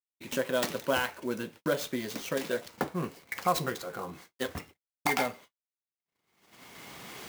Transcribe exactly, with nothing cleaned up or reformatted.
You can check it out at the back where the recipe is. It's right there. Hmm. Awesome Bricks dot com. Yep. You're done.